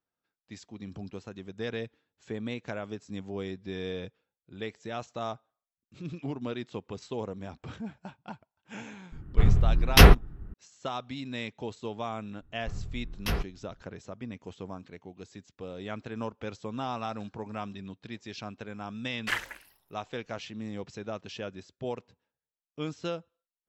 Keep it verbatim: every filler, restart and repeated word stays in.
discut din punctul ăsta de vedere. Femei care aveți nevoie de lecția asta, urmăriți-o pe soră mea pe, pe Instagram, Sabine Kosovan S-Fit, nu știu exact care e Sabine Kosovan, cred că o găsiți pe, e antrenor personal, are un program de nutriție și antrenament, la fel ca și mine, e obsedată și ea de sport, însă